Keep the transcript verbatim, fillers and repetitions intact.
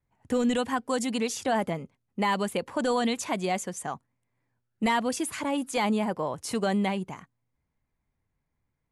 돈으로 바꿔주기를 싫어하던 나봇의 포도원을 차지하소서. 나봇이 살아있지 아니하고 죽었나이다.